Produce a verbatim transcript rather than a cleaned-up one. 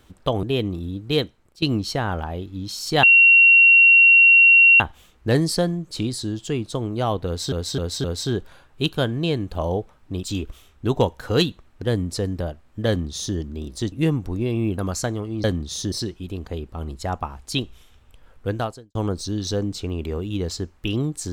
动练一练，静下来一下。人生其实最重要的是是是是一个念头，你如果可以认真的认识你自己，愿不愿意，那么善用运认识是一定可以帮你加把劲。轮到正冲的值日生，请你留意的是丙子